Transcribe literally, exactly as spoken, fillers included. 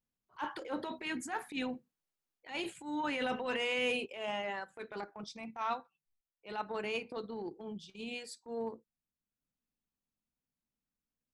Eu topei o desafio. Aí fui, elaborei, é, foi pela Continental, elaborei todo um disco.